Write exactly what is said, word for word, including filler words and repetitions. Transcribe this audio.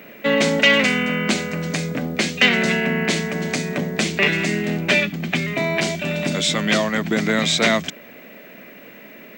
Some of y'all never been down south.